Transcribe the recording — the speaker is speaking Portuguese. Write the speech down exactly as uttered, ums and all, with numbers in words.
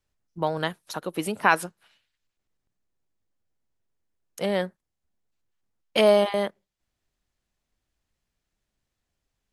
Bom, né? Só que eu fiz em casa. É. É.